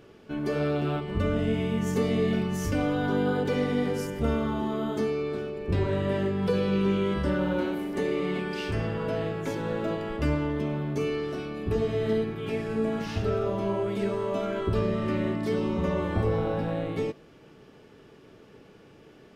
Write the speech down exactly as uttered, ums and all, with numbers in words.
The blazing sun is gone, when he nothing shines upon. Then you show your little light.